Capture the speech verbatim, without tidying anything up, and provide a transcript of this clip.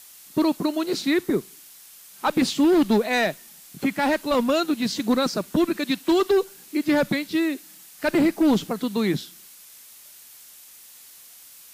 para o município. Absurdo é ficar reclamando de segurança pública, de tudo, e de repente, cadê recurso para tudo isso?